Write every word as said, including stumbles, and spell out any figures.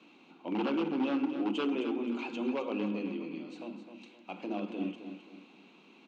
엄밀하게 보면 오 절 내용은 가정과 관련된 내용이어서 앞에 나왔던